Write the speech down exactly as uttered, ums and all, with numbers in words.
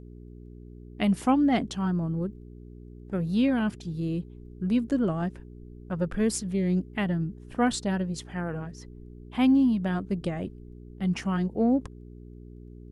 and from that time onward, for year after year, lived the life of a persevering Adam thrust out of his paradise, hanging about the gate and trying all